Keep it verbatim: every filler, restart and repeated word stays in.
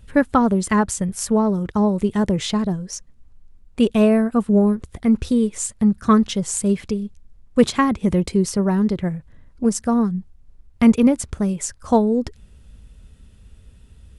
Her father's absence swallowed all the other shadows. The air of warmth and peace and conscious safety, which had hitherto surrounded her, was gone, and in its place cold